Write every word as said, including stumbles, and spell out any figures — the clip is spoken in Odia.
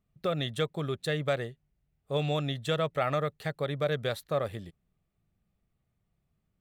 ତ ନିଜକୁ ଲୁଚାଇବାରେ ଓ ମୋ ନିଜର ପ୍ରାଣରକ୍ଷା କରିବାରେ ବ୍ୟସ୍ତ ରହିଲି ।